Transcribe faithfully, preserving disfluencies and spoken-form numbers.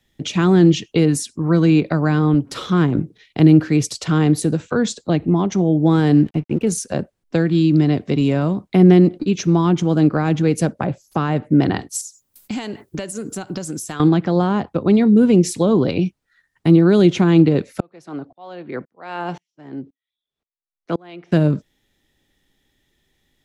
The challenge is really around time and increased time. So the first, like module one, I think is a thirty minute video. And then each module then graduates up by five minutes. And that doesn't, doesn't sound like a lot, but when you're moving slowly and you're really trying to focus on the quality of your breath and the length of